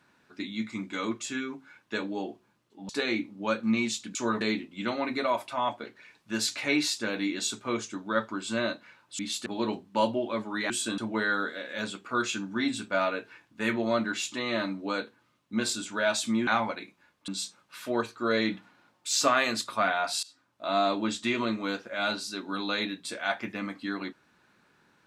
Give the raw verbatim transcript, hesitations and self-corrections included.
that you can go to that will state what needs to be sort of dated. You don't want to get off topic. This case study is supposed to represent a little bubble of reaction to where, as a person reads about it, they will understand what Missus Rasmussen's fourth grade science class uh, was dealing with as it related to academic yearly